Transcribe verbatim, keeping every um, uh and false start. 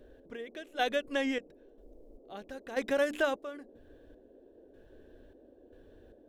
ब्रेकच लागत नाहीयेत. आता काय करायचं आपण?